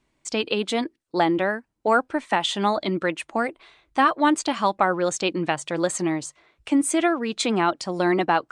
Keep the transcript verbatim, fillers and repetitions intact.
estate agent, lender, or professional in Bridgeport that wants to help our real estate investor listeners, consider reaching out to learn about